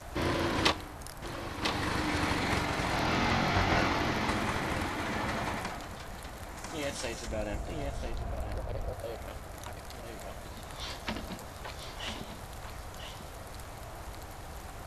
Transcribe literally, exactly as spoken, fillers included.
Yeah, I'd say it's about empty. Yeah, I'd say it's about empty. There you go. There you go.